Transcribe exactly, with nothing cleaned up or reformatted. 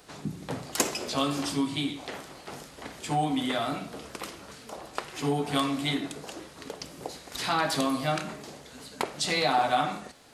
전주희, 조미연, 조병길, 차정현, 최아람,